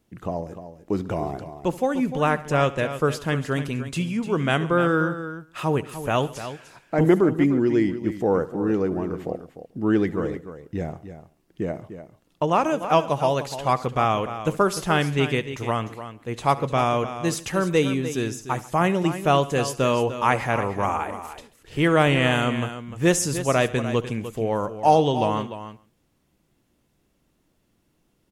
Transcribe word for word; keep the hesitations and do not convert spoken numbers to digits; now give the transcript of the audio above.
you'd call it, was gone. Before you blacked out that first time drinking, do you remember how it felt? I remember it being really euphoric, really wonderful, really great. Yeah, yeah, yeah. A lot of alcoholics talk about the first time they get drunk. They talk about, this term they use is, I finally felt as though I had arrived. Here I am. This is what I've been looking for all along.